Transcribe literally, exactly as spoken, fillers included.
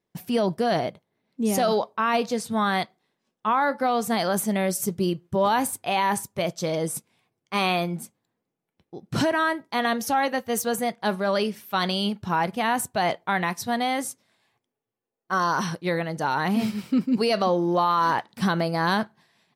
feel good. Yeah. So I just want our Girls Night listeners to be boss ass bitches and put on, and I'm sorry that this wasn't a really funny podcast, but our next one is, uh, you're going to die. We have a lot coming up.